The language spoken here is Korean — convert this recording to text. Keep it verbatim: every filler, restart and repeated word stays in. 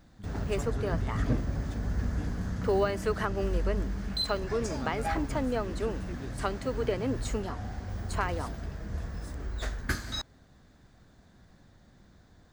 계속되었다. 도원수 강홍립은 전군 만 삼천 명 중 전투부대는 중형, 좌형,